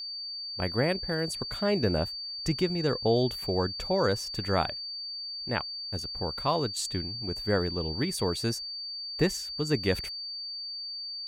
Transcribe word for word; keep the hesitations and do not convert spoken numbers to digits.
My grandparents were kind enough to give me their old Ford Taurus to drive. Now, as a poor college student with very little resources, this was a gift.